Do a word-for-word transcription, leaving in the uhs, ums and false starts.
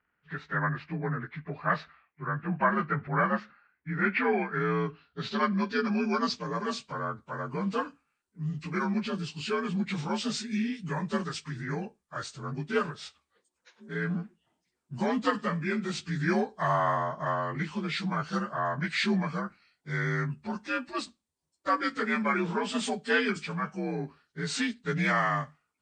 que Esteban estuvo en el equipo Haas durante un par de temporadas. Y de hecho, eh, Esteban no tiene muy buenas palabras para, para Gunther. Tuvieron muchas discusiones, muchos roces, y Gunther despidió a Esteban Gutiérrez. Eh, Gunther también despidió al hijo de Schumacher, a Mick Schumacher, eh, porque pues también tenían varios roces. Ok, el chamaco eh, sí tenía